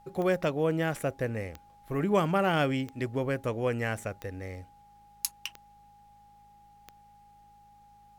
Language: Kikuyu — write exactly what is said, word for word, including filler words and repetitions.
Kuwetagwo Nyasa tene. Bũrũri wa Malawi nĩguo wetagwo Nyasa tene.